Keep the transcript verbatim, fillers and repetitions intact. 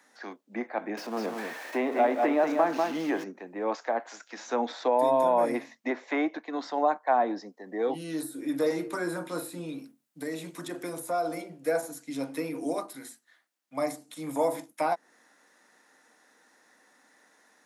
De cabeça eu não lembro. Tem, aí tem, aí tem as magias, entendeu? As cartas que são só defeito, que não são lacaios, entendeu? Isso. E daí, por exemplo, assim, daí a gente podia pensar, além dessas que já tem, outras, mas que envolve tática.